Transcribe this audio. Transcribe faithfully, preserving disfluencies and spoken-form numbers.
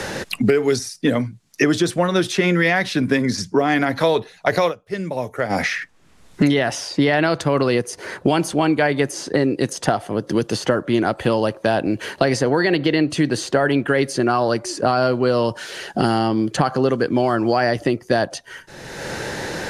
but it was, you know, it was just one of those chain reaction things, Ryan. I call it, I call it a pinball crash. Yes. Yeah, no, totally. It's once one guy gets in, it's tough with with the start being uphill like that. And like I said, we're going to get into the starting greats, and I'll like I will um, talk a little bit more on why I think that